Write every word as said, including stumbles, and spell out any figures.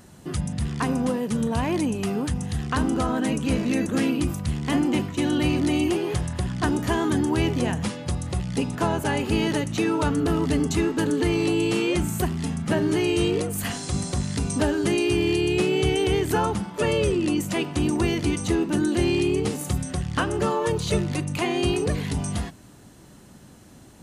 I wouldn't lie to you, I'm gonna give you grief. And if you leave me, I'm coming with you, because I hear that you are moving to Belize. Belize, Belize, oh please take me with you to Belize. I'm going sugar cane.